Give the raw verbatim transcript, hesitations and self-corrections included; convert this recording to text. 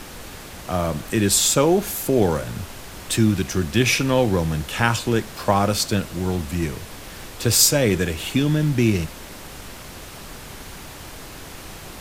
Um, it is so foreign to the traditional Roman Catholic Protestant worldview to say that a human being